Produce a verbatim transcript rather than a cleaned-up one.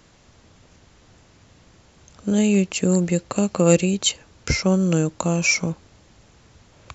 на ютубе как варить пшенную кашу